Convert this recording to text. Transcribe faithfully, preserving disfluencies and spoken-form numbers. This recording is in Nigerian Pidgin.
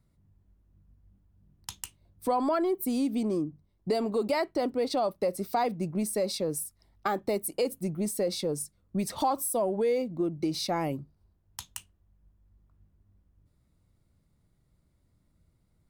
From morning till evening, dem go get temperature of thirty-five degrees Celsius and thirty-eight degrees Celsius with hot sun wey go dey shine.